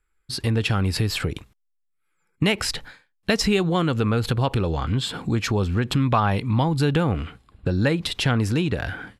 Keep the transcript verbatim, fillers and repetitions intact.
in the Chinese history. Next, let's hear one of the most popular ones, which was written by Mao Zedong, the late Chinese leader,